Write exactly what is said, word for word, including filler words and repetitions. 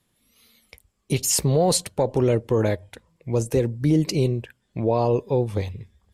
Its most popular product was their built-in wall oven.